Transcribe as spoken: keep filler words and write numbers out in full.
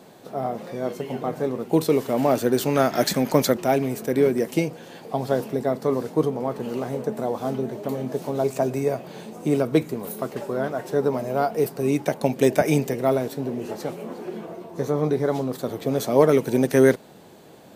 a quedarse con parte de los recursos. Lo que vamos a hacer es una acción concertada del ministerio desde aquí. Vamos a desplegar todos los recursos, vamos a tener la gente trabajando directamente con la alcaldía y las víctimas para que puedan acceder de manera expedita, completa e integral a esa indemnización. Esas son, dijéramos, nuestras acciones ahora, lo que tiene que ver